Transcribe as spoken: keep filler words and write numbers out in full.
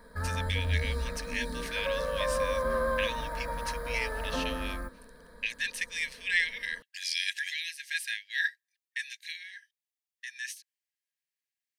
It's about like I want to amplify those voices, and I want people to be able to show up authentically of who they are. So regardless if it's at work, in the car, in this